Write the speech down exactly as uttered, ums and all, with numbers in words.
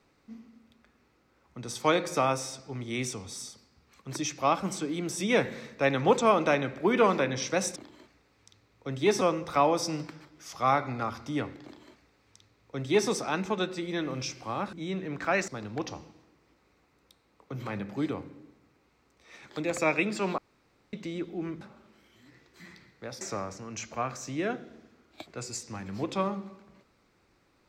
Und das Volk saß um Jesus. Und sie sprachen zu ihm, siehe, deine Mutter und deine Brüder und deine Schwester und Jesus draußen fragen nach dir. Und Jesus antwortete ihnen und sprach ihnen im Kreis, meine Mutter und meine Brüder. Und er sah ringsum die um saßen und sprach, siehe, das ist meine Mutter